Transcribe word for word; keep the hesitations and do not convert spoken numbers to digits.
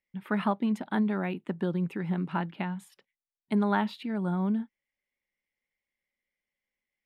for helping to underwrite the Building Through Him podcast. In the last year alone,